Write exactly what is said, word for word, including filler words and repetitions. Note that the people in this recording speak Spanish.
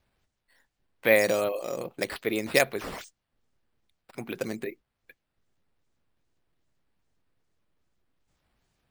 pero la experiencia, pues, completamente.